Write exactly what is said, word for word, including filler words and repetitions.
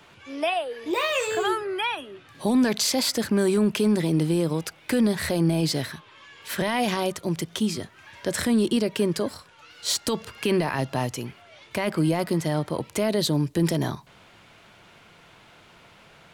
Nee. Nee. Gewoon nee. honderdzestig miljoen kinderen in de wereld kunnen geen nee zeggen. Vrijheid om te kiezen. Dat gun je ieder kind toch? Stop kinderuitbuiting. Kijk hoe jij kunt helpen op terdesom punt n l.